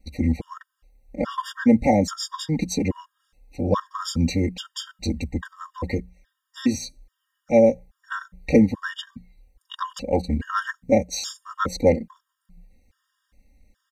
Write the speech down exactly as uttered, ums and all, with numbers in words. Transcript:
and pounds consider for one to to to pick pocket is uh came from ultimately that's that's quite